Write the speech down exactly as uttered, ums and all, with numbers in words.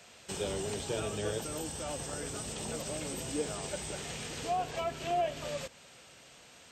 Uh, when you're standing near it. Yeah.